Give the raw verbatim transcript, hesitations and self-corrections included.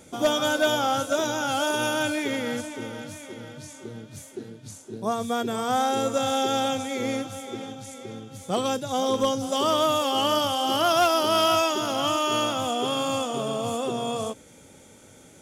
فغدا ذاني ومن آذاني فقد أضل الله.